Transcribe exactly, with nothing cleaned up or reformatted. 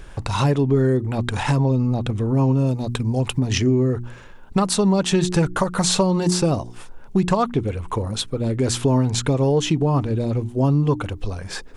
Not to Heidelberg, not to Hamelin, not to Verona, not to Montmajour, not so much as to Carcassonne itself. We talked of it, of course, but I guess Florence got all she wanted out of one look at a place.